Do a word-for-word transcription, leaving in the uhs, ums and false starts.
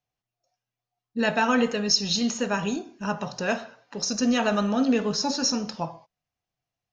La parole est à Monsieur Gilles Savary, rapporteur, pour soutenir l'amendement numéro cent soixante-trois.